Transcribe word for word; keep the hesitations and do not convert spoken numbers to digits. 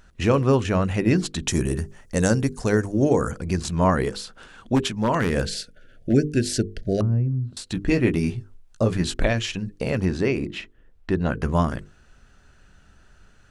Jean Valjean had instituted an undeclared war against Marius, which Marius, with the sublime stupidity of his passion and his age, did not divine.